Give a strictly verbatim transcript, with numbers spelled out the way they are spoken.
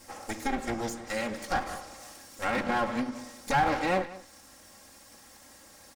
because it was handcuffed. Right now, if you got a hit,